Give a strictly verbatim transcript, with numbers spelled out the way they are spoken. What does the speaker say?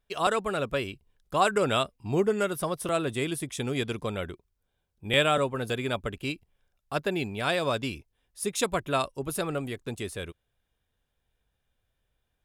ఈ ఆరోపణలపై కార్డొనా మూడున్నర సంవత్సరాల జైలు శిక్షను ఎదుర్కొన్నాడు. నేరారోపణ జరిగినప్పటికీ, అతని న్యాయవాది శిక్ష పట్ల ఉపశమనం వ్యక్తం చేశారు.